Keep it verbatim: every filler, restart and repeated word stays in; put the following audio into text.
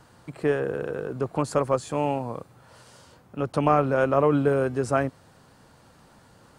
de conservation, notamment le rôle design.